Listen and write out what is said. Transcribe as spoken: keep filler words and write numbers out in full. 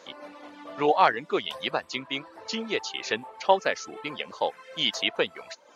若二人各引一万精兵，今夜起身，超在蜀兵营后，一齐奋勇。